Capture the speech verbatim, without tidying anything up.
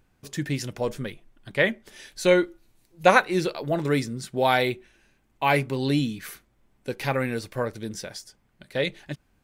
two peas in a pod for me. Okay, so that is one of the reasons why I believe that Katarina is a product of incest. Okay, and